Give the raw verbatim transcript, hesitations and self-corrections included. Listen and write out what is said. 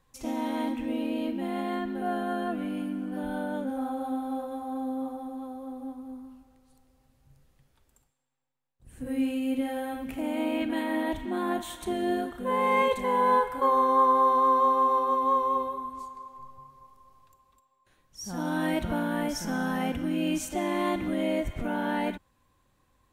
Stand remembering the lost. Freedom came at much too great a cost. Side by side we stand with pride.